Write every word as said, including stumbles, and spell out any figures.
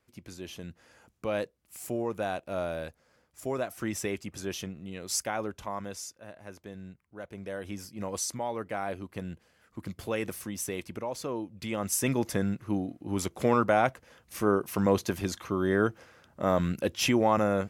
position, but for that uh, for that free safety position, you know, Skylar Thomas has been repping there. He's, you know, a smaller guy who can who can play the free safety, but also Deion Singleton, who who was a cornerback for, for most of his career. Um, Achiwana